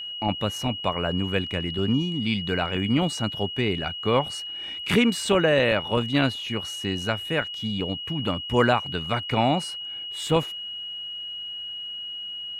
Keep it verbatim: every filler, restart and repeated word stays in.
en passant par la Nouvelle-Calédonie, l'île de la Réunion, Saint-Tropez et la Corse. Crime solaire revient sur ces affaires qui ont tout d'un polar de vacances, sauf